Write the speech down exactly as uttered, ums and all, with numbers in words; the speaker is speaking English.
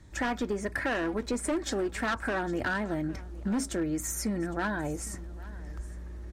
Tragedies occur which essentially trap her on the island. Mysteries soon arise.